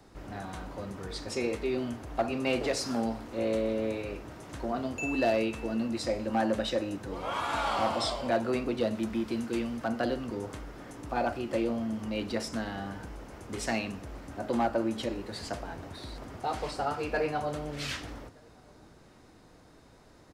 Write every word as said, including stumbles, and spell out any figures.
na Converse. Kasi ito yung pag i-medyas mo, eh, kung anong kulay, kung anong design, lumalabas siya rito. Tapos, ang gagawin ko dyan, bibitin ko yung pantalon ko para kita yung medyas na design na tumatawid siya rito sa sapatos. Tapos, nakakita rin ako nung